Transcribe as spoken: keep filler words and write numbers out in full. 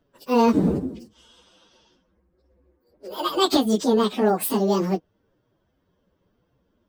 Ne, ne kezdjük ilyen nekrológszerűen, hogy